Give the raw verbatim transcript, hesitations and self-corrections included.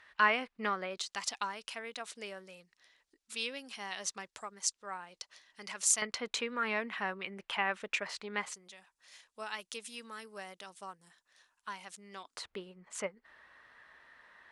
I acknowledge that I carried off Leoline, viewing her as my promised bride, and have sent her to my own home in the care of a trusty messenger, where I give you my word of honour I have not been since.